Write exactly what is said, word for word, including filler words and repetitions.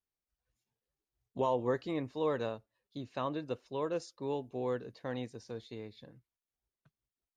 While working in Florida, he founded the Florida School Board Attorneys Association.